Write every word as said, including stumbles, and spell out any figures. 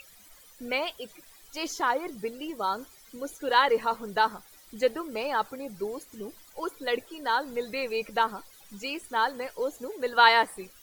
ਮੈਂ ਇੱਕ ਚੇਸ਼ਾਇਰ ਬਿੱਲੀ ਵਾਂਗ ਮੁਸਕਰਾ ਰਿਹਾ ਹੁੰਦਾ ਹਾਂ ਜਦੋਂ ਮੈਂ ਆਪਣੇ ਦੋਸਤ ਨੂੰ ਉਸ ਲੜਕੀ ਨਾਲ ਮਿਲਦੇ ਵੇਖਦਾ ਹਾਂ ਜਿਸ ਨਾਲ ਮੈਂ ਉਸ ਨੂੰ ਮਿਲਵਾਇਆ ਸੀ।